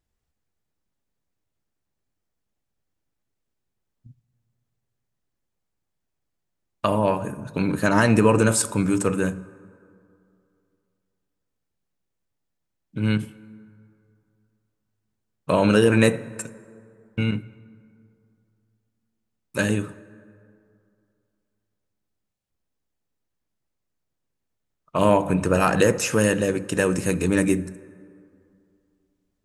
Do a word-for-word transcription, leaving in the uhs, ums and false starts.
اه، كان عندي برضه نفس الكمبيوتر ده. امم. اه، من غير نت. امم. ايوه. اه، كنت بلعب، لعبت شويه لعبه كده ودي كانت جميله جدا.